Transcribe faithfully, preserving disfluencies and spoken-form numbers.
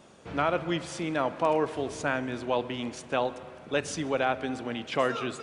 Now that we've seen how powerful Sam is while being stealth, let's see what happens when he charges